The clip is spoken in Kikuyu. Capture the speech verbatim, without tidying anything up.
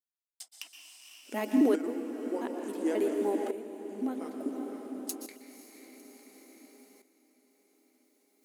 Rangi mweru wa iria rĩa ng'ombe umaga kũ?